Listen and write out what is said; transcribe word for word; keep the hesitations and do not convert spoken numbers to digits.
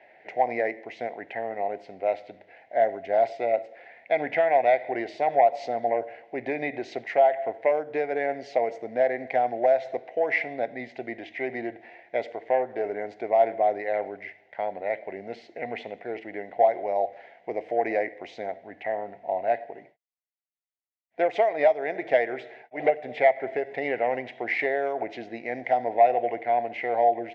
twenty-eight percent return on its invested average assets. And return on equity is somewhat similar. We do need to subtract preferred dividends, so it's the net income less the portion that needs to be distributed as preferred dividends divided by the average common equity. And this Emerson appears to be doing quite well with a forty-eight percent return on equity. There are certainly other indicators. We looked in Chapter fifteen at earnings per share, which is the income available to common shareholders.